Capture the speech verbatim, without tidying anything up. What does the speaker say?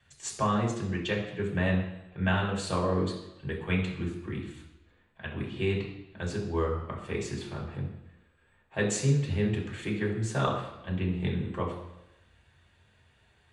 despised and rejected of men, a man of sorrows and acquainted with grief. And we hid, as it were, our faces from him. Had seemed to him to prefigure himself, and in him the prophet.